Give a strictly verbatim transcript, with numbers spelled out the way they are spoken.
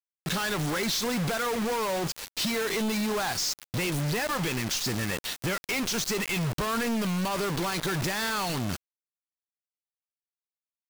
kind of racially better world here in the U S They've never been interested in it. They're interested in burning the mother blanker down.